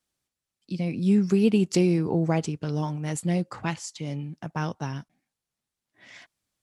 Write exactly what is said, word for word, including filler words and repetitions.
you know, you really do already belong. There's no question about that.